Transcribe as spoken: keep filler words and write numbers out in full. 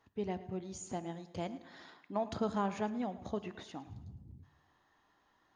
Mais la police américaine n'entrera jamais en production.